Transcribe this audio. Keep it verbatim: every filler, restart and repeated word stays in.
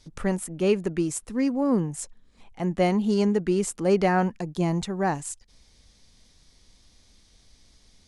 The prince gave the beast three wounds, and then he and the beast lay down again to rest.